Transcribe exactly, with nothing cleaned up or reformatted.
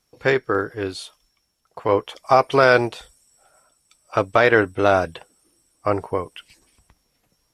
paper is "Opland Arbeiderblad".